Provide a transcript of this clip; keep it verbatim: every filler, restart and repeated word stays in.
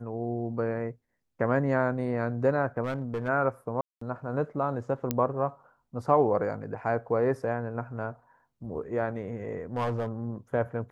وكمان يعني عندنا كمان بنعرف في مصر ان احنا نطلع نسافر بره نصور، يعني دي حاجة كويسة، يعني ان احنا م- يعني معظم في افلام